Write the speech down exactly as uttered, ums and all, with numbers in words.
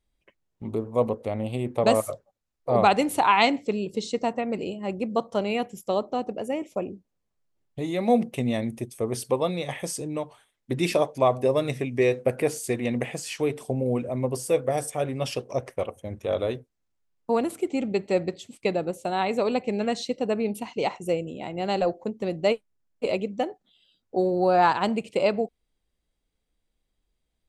بالضبط، يعني هي ترى. بس. اه. وبعدين سقعان في ال- في الشتاء هتعمل ايه؟ هتجيب بطانية تستغطى هتبقى زي الفل. هي ممكن يعني تدفى، بس بظني احس انه بديش اطلع، بدي اظني في البيت بكسر، يعني بحس شوية خمول، اما بالصيف بحس حالي نشط اكثر. فهمتي علي؟ هو ناس كتير بت بتشوف كده، بس انا عايزه اقول لك ان انا الشتاء ده بيمسح لي احزاني. يعني انا لو كنت متضايقه جدا وعندي اكتئاب